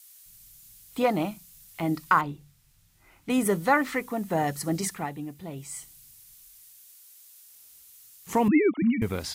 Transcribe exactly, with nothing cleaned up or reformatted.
Tiene and hay. These are very frequent verbs when describing a place. From the Open Universe.